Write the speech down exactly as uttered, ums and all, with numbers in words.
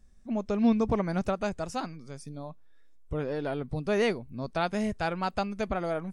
como todo el mundo, por lo menos trata de estar sano. O sea, si no, por el, el punto de Diego, no trates de estar matándote para lograr un